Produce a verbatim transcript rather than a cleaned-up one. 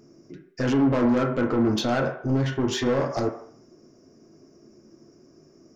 És un bon lloc per començar una excursió al